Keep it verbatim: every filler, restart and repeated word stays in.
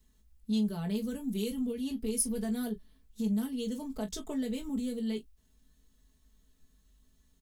இங்கு அனைவரும் வேறு மொழியில் பேசுவதனால் என்னால் எதுவும் கற்றுக்கொள்ளவே முடியவில்லை.